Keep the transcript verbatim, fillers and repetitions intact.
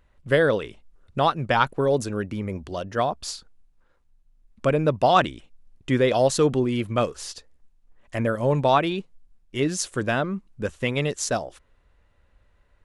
Verily, not in backworlds and redeeming blood drops, but in the body do they also believe most, and their own body is for them the thing in itself.